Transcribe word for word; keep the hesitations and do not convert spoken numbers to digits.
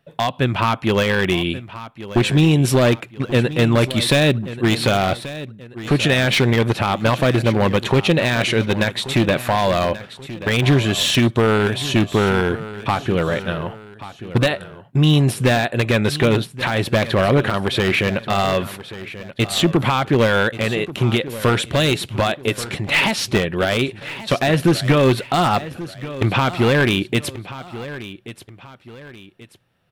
up in popularity, up in popularity which means like and, and like you said, Risa, Twitch and Ash are near the top. Malphite is number one, but Twitch and Ash are the next two that follow. Rangers is super super popular right now, but that means that, and again, this goes ties back to our other conversation of it's super popular and it can get first place, but it's contested, right? So as this goes up in popularity, it's in popularity, it's in popularity, it's